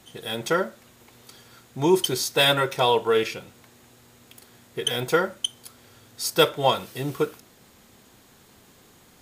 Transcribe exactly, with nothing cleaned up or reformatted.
hit enter. Move to standard calibration, hit enter. Step one, input